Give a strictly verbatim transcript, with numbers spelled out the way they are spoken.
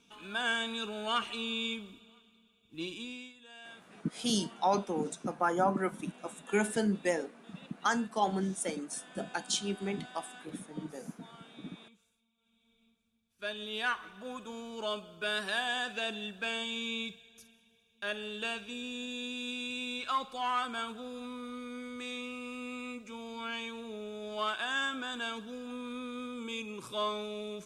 He authored a biography of Griffin Bell, Uncommon Sense: The Achievement of Griffin Bell. فليعبدوا رب هذا البيت الذي أطعمهم من جوع وآمنهم من خوف.